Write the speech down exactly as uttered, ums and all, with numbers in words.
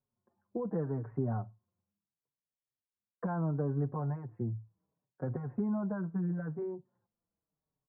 ούτε δεξιά. Κάνοντας λοιπόν έτσι, κατευθύνοντας δηλαδή